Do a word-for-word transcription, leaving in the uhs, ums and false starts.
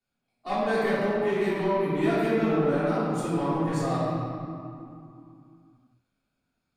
अब मैं कहता हूं कि ये जो इंडिया के अंदर हो रहा है ना मुसलमानों के साथ,